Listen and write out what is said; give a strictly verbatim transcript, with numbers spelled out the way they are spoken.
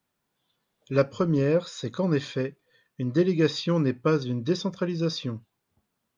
La première, c'est qu'en effet, une délégation n'est pas une décentralisation.